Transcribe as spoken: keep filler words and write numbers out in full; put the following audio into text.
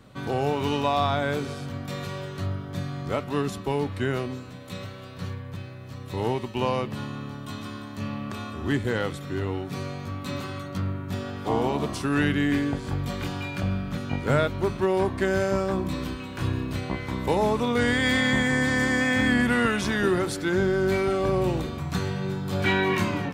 For the lies that were spoken, for the blood we have spilled, for the treaties that were broken, for the leaders you have still.